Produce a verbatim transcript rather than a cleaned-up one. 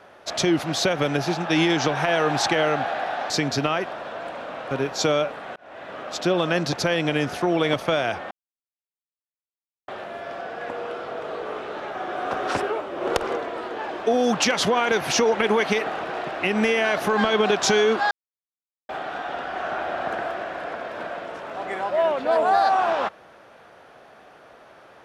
It's two from seven. This isn't the usual harem-scarum thing tonight, but it's uh, still an entertaining and enthralling affair. All just wide of short mid-wicket, in the air for a moment or two. Oh, no.